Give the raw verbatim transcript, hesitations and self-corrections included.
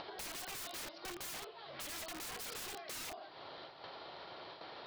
తెలుసుకుంటారు.